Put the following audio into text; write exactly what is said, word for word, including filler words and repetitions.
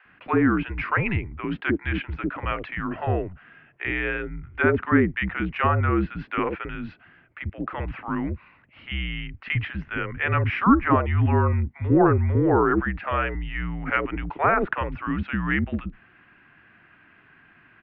players in training, those technicians that come out to your home. And that's great because John knows his stuff, and as people come through, he teaches them. And I'm sure, John, you learn more and more every time you have a new class come through, so you're able to